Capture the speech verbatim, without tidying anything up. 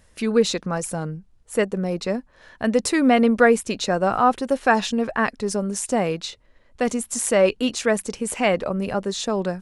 "If you wish it, my son," said the Major, and the two men embraced each other after the fashion of actors on the stage, that is to say, each rested his head on the other's shoulder.